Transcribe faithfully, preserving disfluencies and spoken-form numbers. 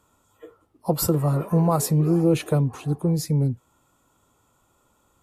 Observar um máximo de dois campos de conhecimento